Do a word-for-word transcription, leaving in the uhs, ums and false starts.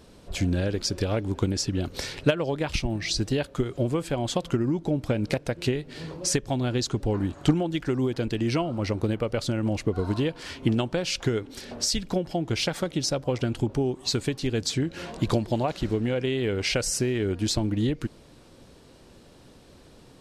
tunnels, et cetera, que vous connaissez bien. Là, le regard change, c'est-à-dire qu'on veut faire en sorte que le loup comprenne qu'attaquer, c'est prendre un risque pour lui. Tout le monde dit que le loup est intelligent, moi j'en connais pas personnellement, je peux pas vous dire. Il n'empêche que s'il comprend que chaque fois qu'il s'approche d'un troupeau, il se fait tirer dessus, il comprendra qu'il vaut mieux aller chasser du sanglier plutôt